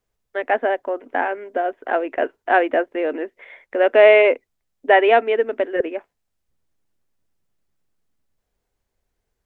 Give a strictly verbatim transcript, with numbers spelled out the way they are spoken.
Una casa con tantas habica- habitaciones. Creo que daría miedo y me perdería.